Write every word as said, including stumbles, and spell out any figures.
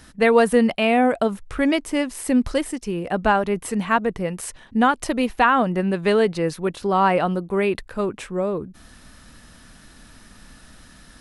There was an air of primitive simplicity about its inhabitants, not to be found in the villages which lie on the great coach road.